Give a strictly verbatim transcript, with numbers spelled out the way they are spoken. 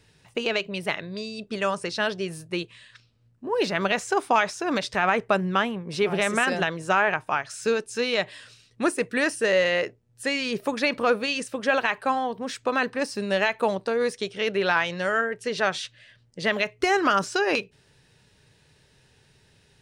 avec mes amis, puis là, on s'échange des idées. Moi, j'aimerais ça faire ça, mais je travaille pas de même. J'ai ouais, vraiment de la misère à faire ça, tu sais. Moi, c'est plus... Euh, tu sais, il faut que j'improvise, il faut que je le raconte. Moi, je suis pas mal plus une raconteuse qui écrit des liners. Tu sais, genre, j'aimerais tellement ça. Et...